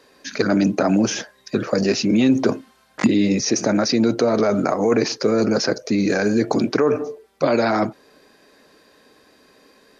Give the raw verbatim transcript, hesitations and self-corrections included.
que lamentamos el fallecimiento y se están haciendo todas las labores, todas las actividades de control para